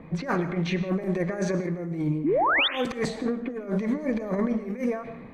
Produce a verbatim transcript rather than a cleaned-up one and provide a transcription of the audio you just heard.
principalmente case per bambini, altre strutture al di fuori della famiglia immediata